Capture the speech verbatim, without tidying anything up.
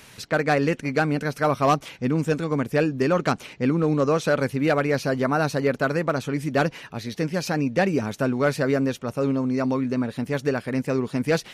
descarga eléctrica mientras trabajaba en un centro comercial de Lorca. El ciento doce recibía varias llamadas ayer tarde para solicitar asistencia sanitaria. Hasta el lugar se habían desplazado una unidad móvil de emergencias de la Gerencia de Urgencias